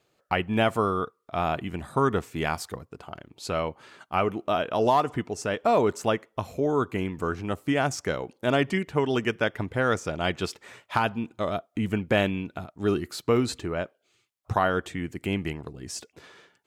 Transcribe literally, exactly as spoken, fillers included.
I'd never uh, even heard of Fiasco at the time. So I would uh, a lot of people say, oh, it's like a horror game version of Fiasco. And I do totally get that comparison. I just hadn't uh, even been uh, really exposed to it prior to the game being released.